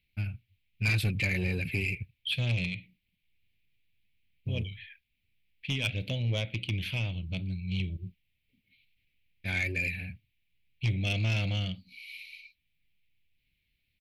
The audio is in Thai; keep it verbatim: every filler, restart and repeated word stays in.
อ่าน่าสนใจเลยแหละพี่ใช่ว่าพี่อาจจะต้องแวะไปกินข้าวก่อนแป๊บหนึ่งหิวได้เลยฮะหิวมาม่ามาก